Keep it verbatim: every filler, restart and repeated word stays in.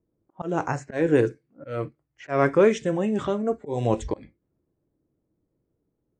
حالا از طریق شبکه‌های اجتماعی میخوایم اینو پروموت کنیم.